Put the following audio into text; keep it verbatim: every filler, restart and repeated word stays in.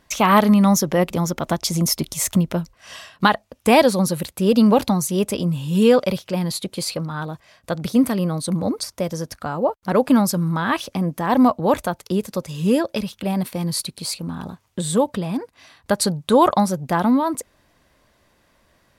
scharen in onze buik die onze patatjes in stukjes knippen. Maar tijdens onze vertering wordt ons eten in heel erg kleine stukjes gemalen. Dat begint al in onze mond tijdens het kauwen, maar ook in onze maag en darmen wordt dat eten tot heel erg kleine fijne stukjes gemalen. Zo klein dat ze door onze darmwand